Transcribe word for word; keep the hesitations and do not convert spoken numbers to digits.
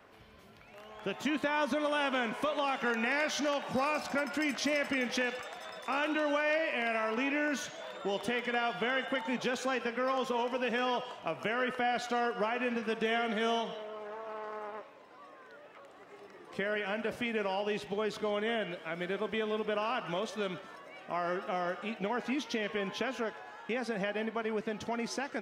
The two thousand eleven Foot Locker National Cross Country Championship underway, and our leaders will take it out very quickly, just like the girls over the hill. A very fast start right into the downhill. Carrie undefeated, all these boys going in. I mean, it'll be a little bit odd. Most of them are, are Northeast champion Cheswick. He hasn't had anybody within twenty seconds.